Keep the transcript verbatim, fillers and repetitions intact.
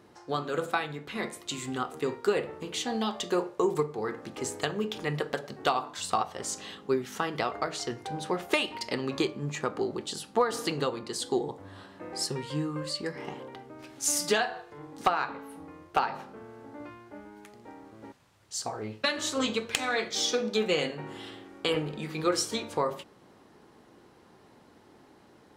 While notifying your parents that you do not feel good, make sure not to go overboard, because then we can end up at the doctor's office where we find out our symptoms were faked and we get in trouble, which is worse than going to school. So use your head. Step five. Five. Sorry. Eventually your parents should give in and you can go to sleep for a few